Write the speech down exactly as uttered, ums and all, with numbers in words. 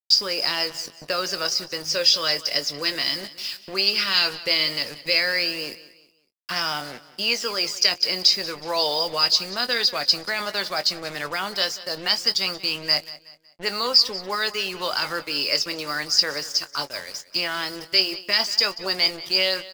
especially as those of us who've been socialized as women, we have been very um, easily stepped into the role, watching mothers, watching grandmothers, watching women around us, the messaging being that the most worthy you will ever be is when you are in service to others. And the best of women give